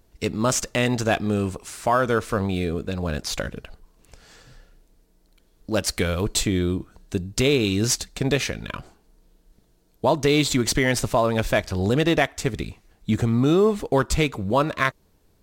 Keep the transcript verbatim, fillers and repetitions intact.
it must end that move farther from you than when it started. Let's go to the dazed condition now. While dazed, you experience the following effect. Limited activity. You can move or take one action